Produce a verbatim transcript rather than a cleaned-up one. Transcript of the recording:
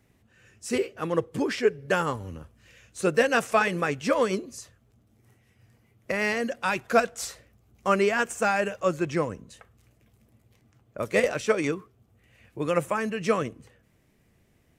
See, I'm going to push it down. So then I find my joint, and I cut on the outside of the joint. Okay, I'll show you. We're going to find the joint.